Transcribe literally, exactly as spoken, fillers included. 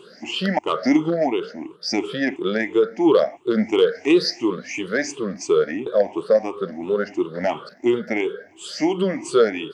și ca Târgu Mureșul să fie legătura între estul și vestul țării, autostrada Târgu Mureș-Târgu Neamț, între sudul țării